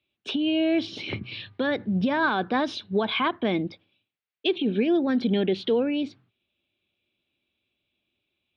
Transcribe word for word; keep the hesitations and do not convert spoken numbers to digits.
tears. But yeah, that's what happened. If you really want to know the stories,